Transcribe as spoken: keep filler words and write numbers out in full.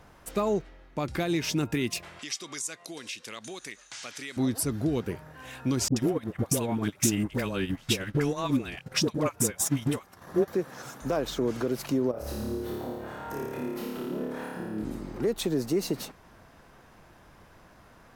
Стал пока лишь на треть. И чтобы закончить работы, потребуются годы. Но сегодня, по словам Алексея Николаевича, главное, что процесс идет. Это дальше вот городские власти. Лет через десять